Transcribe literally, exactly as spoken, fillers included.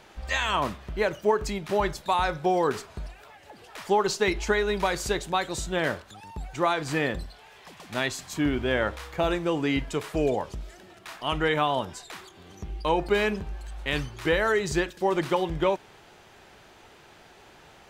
Down. He had fourteen points, five boards. Florida State trailing by six. Michael Snare drives in. Nice two there, cutting the lead to four. Andre Hollins, open, and buries it for the Golden Gophers.